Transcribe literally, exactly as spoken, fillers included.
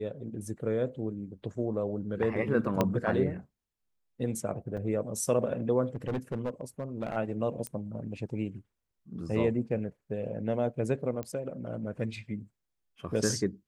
هي الذكريات والطفولة والمبادئ الحاجات اللي اللي انت اتربيت اتربيت عليها، عليها. انسى على كده. هي مأثرة بقى، اللي هو انت اترميت في النار اصلا، لا عادي، النار اصلا مش هتجيلي. هي بالظبط. دي كانت، انما كذكرى نفسها لا، ما, ما كانش فيه. شخصيتك بس.